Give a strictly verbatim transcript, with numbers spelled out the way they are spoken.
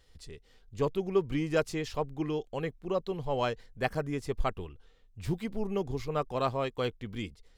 যতগুলো ব্রিজ আছে সবগুলো অনেক পুরাতন হওয়ায় দেখা দিয়েছে ফাটল। ঝুঁকিপূর্ণ ঘোষণা করা হয় কয়েকটি ব্রিজ